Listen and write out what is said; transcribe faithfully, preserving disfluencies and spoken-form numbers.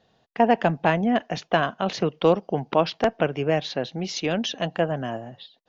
Cada campanya està al seu torn composta per diverses missions encadenades.